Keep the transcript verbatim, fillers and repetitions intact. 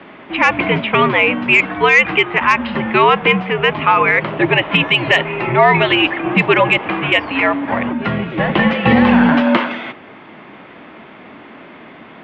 Traffic control night, the explorers get to actually go up into the tower. They're going to see things that normally people don't get to see at the airport.